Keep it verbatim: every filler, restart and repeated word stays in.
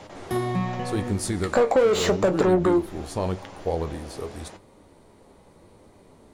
So you can see that Какой еще подругой? Sonic qualities of these